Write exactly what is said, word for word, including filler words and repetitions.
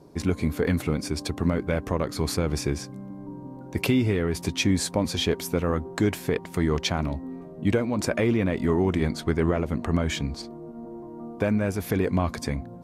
is looking for influencers to promote their products or services. The key here is to choose sponsorships that are a good fit for your channel. You don't want to alienate your audience with irrelevant promotions. Then there's affiliate marketing.